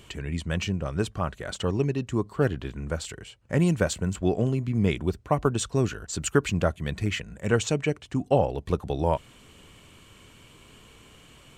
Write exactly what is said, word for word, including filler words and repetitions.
Opportunities mentioned on this podcast are limited to accredited investors. Any investments will only be made with proper disclosure, subscription documentation, and are subject to all applicable law.